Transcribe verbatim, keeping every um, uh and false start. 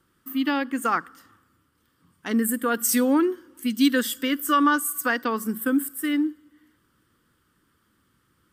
Wieder gesagt, eine Situation wie die des Spätsommers zweitausendfünfzehn